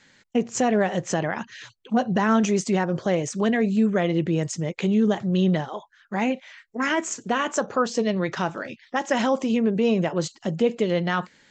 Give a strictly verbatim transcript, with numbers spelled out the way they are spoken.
et cetera, et cetera. What boundaries do you have in place? When are you ready to be intimate? Can you let me know? Right? That's, that's a person in recovery. That's a healthy human being that was addicted and now